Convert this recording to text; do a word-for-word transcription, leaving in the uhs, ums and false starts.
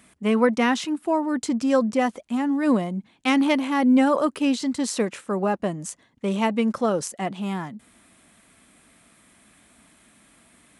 They were dashing forward to deal death and ruin, and had had no occasion to search for weapons. They had been close at hand.